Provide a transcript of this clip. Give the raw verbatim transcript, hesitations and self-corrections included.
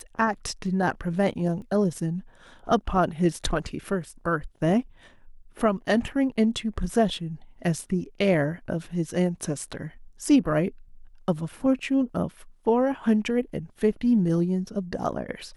act did not prevent young Ellison, upon his twenty-first birthday, from entering into possession as the heir of his ancestor, Seabright, of a fortune of four hundred fifty millions of dollars.